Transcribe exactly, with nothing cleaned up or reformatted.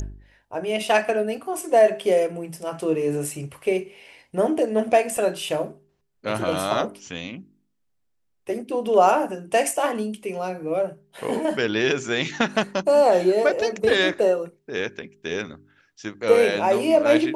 A minha chácara eu nem considero que é muito natureza, assim, porque não, tem, não pega estrada de chão, é tudo Aham, asfalto. sim. Tem tudo lá, até Starlink tem lá agora. Oh, beleza, hein? É, e Mas é, tem é que bem ter, Nutella. tem que ter, tem que ter. Não. Se, Tem, é, aí é não, a mais de